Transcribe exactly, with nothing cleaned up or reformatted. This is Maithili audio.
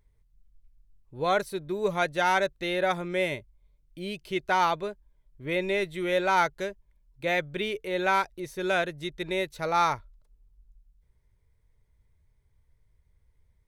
वर्ष दू हजार तेरहमे, ई खिताब वेनेजुएलाक गैब्रिएला इसलर जितने छलाह।